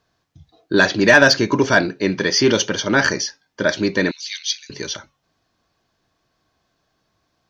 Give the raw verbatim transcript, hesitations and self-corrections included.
Las miradas que cruzan entre sí los personajes transmiten emoción silenciosa.